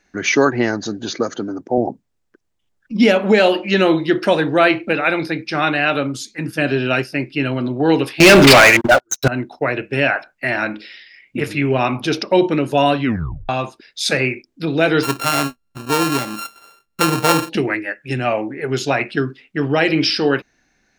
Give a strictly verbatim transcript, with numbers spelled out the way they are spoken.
or shorthands and just left them in the poem. Yeah, well, you know, you're probably right, but I don't think John Adams invented it. I think, you know, in the world of handwriting, that was done quite a bit. And if you um, just open a volume of, say, the letters that Tom and William, they were both doing it. You know, it was like you're you're writing short